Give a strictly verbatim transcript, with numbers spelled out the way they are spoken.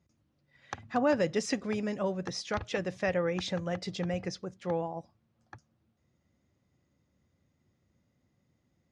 However, disagreement over the structure of the federation led to Jamaica's withdrawal.